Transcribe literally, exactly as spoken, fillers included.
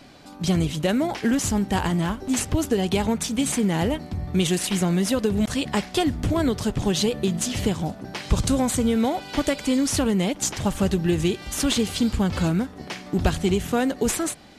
Bien évidemment, le Santa Ana dispose de la garantie décennale, mais je suis en mesure de vous montrer à quel point notre projet est différent. Pour tout renseignement, contactez-nous sur le net w w w point sogefim point com ou par téléphone au cinq